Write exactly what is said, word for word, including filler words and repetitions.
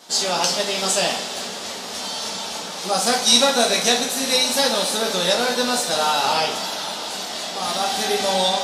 試は始めていません。まあさっき井端で逆ついでインサイドのストレートをやられてますから、はい、まあバッテリーも